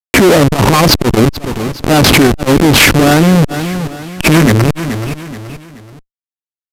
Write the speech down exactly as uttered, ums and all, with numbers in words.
of the hospitals, Pastor Otis Schwann, Junior